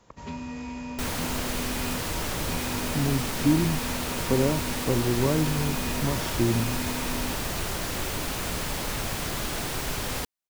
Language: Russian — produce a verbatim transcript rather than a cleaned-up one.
Мультфильм про поливальную машину.